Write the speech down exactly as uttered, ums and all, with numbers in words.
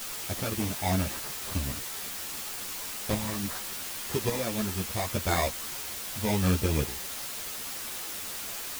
I try to be an honest human. And today I wanted to talk about vulnerability.